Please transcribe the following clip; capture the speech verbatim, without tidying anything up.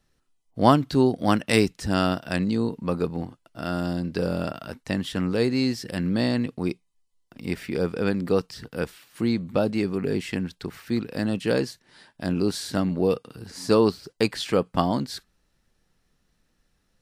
one two one eight, uh, a new bugaboo. And uh, attention, ladies and men, we, if you have even got a free body evaluation to feel energized and lose some wo- those extra pounds,